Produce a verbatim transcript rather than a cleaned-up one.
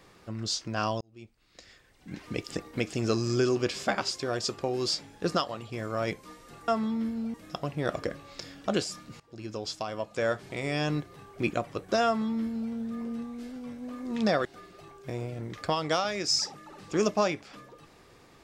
Now it'll be make th make things a little bit faster, I suppose. There's not one here, right? Um, not one here. Okay, I'll just leave those five up there and meet up with them. There we go. And come on, guys, through the pipe.